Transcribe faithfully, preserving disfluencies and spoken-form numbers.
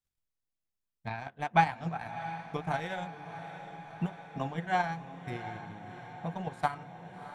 Là là bảng á bạn, tôi thấy, ơ, lúc nó mới ra thì nó có màu xanh.